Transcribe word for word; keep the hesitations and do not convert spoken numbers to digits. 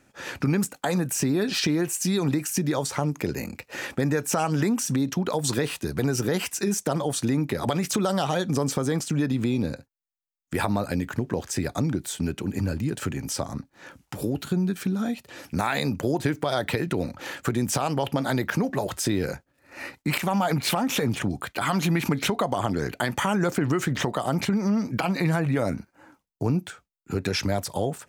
Du nimmst eine Zehe, schälst sie und legst sie dir aufs Handgelenk. Wenn der Zahn links wehtut, aufs rechte. Wenn es rechts ist, dann aufs linke. Aber nicht zu lange halten, sonst versenkst du dir die Vene. Wir haben mal eine Knoblauchzehe angezündet und inhaliert für den Zahn. Brotrinde vielleicht? Nein, Brot hilft bei Erkältung. Für den Zahn braucht man eine Knoblauchzehe. Ich war mal im Zwangsentzug. Da haben sie mich mit Zucker behandelt. Ein paar Löffel Würfelzucker anzünden, dann inhalieren. Und? Hört der Schmerz auf?